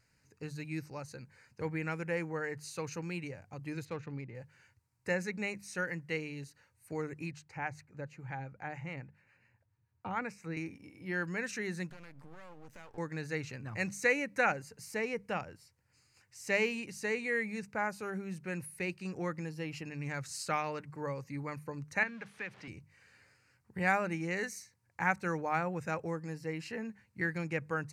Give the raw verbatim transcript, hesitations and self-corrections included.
is the youth lesson. There will be another day where it's social media. I'll do the social media. Designate certain days for each task that you have at hand. Honestly, your ministry isn't going to grow without organization. No. And say it does. Say it does. Say say you're a youth pastor who's been faking organization and you have solid growth. You went from ten to fifty. Reality is, after a while, without organization, you're going to get burnt